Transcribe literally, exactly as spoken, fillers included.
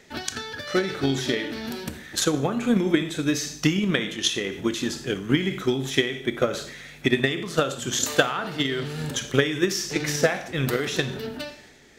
Pretty cool shape. So once we move into this D major shape, which is a really cool shape because it enables us to start here to play this exact inversion